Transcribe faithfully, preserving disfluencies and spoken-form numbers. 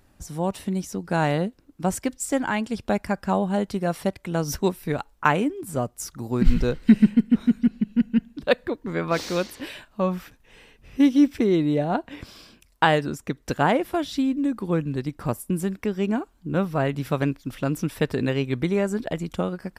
Das Wort finde ich so geil. Was gibt's denn eigentlich bei kakaohaltiger Fettglasur für Einsatzgründe? Da gucken wir mal kurz auf Wikipedia. Also es gibt drei verschiedene Gründe. Die Kosten sind geringer, ne, weil die verwendeten Pflanzenfette in der Regel billiger sind als die teure Kakao.